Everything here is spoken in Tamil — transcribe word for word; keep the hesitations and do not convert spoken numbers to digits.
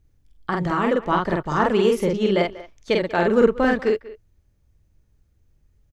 அந்த ஆளு பாக்குற பார்வையே சரியில்லை. எனக்கு அருவருப்பா இருக்கு.